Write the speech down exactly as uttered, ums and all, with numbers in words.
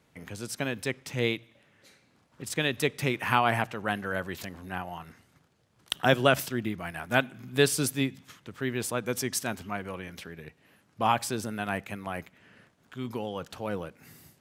because it's going to dictate, it's going to dictate how I have to render everything from now on. I've left three D by now. That, this is the, the previous slide. That's the extent of my ability in three D. Boxes, and then I can like Google a toilet.